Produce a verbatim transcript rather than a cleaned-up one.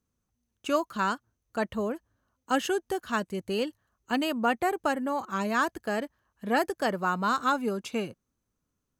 ચોખા, કઠોળ, અશુદ્ધ ખાદ્યતેલ અને બટર પરનો આયાત કર રદ કરવામાં આવ્યો છે.